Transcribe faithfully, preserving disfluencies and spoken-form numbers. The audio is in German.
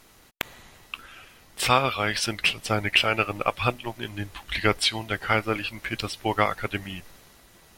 Zahlreich sind seine kleineren Abhandlungen in den Publikationen der Kaiserlichen Petersburger Akademie.